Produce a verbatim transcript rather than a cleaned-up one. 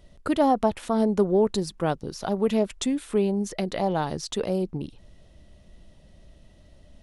Could I but find the Waters brothers, I would have two friends and allies to aid me.